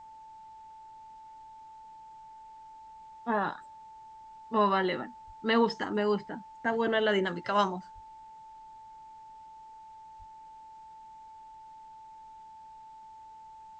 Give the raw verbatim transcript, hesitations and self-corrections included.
Ah, oh, vale, vale. Me gusta, me gusta. Está buena la dinámica, vamos.